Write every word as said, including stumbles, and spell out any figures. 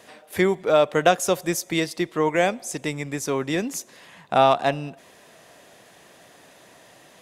few uh, products of this PhD program sitting in this audience. Uh, and